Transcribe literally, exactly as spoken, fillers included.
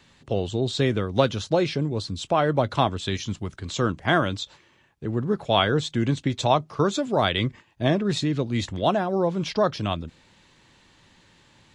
Proposals say their legislation was inspired by conversations with concerned parents. They would require students be taught cursive writing and receive at least one hour of instruction on the